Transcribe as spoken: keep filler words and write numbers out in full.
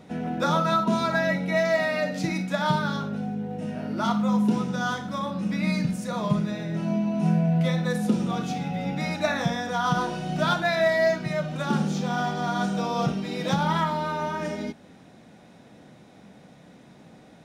da un amore che ci dà la profonda convinzione che nessuno ci dividerà, tra le mie braccia dormirai.